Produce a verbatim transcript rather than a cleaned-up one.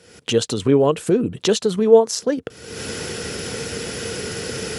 just as we want food, just as we want sleep.